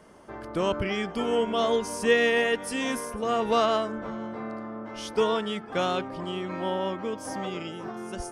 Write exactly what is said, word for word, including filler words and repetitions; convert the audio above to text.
Кто придумал все эти слова, что никак не могут смириться с